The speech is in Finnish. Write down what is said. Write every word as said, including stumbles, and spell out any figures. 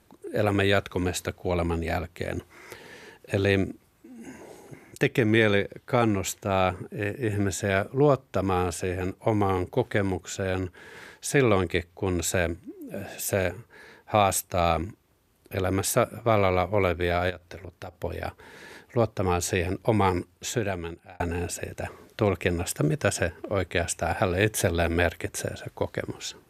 elämän jatkomesta kuoleman jälkeen. Eli tekee mieli kannustaa ihmisiä luottamaan siihen omaan kokemukseen silloinkin, kun se, se haastaa elämässä vallalla olevia ajattelutapoja. Luottamaan siihen oman sydämen ääneen siitä tulkinnasta, mitä se oikeastaan hänelle itselleen merkitsee se kokemus.